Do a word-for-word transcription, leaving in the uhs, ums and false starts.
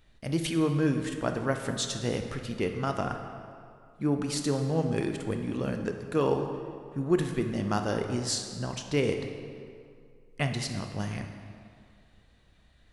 And if you were moved by the reference to their pretty dead mother, you will be still more moved when you learn that the girl who would have been their mother is not dead and is not Lamb.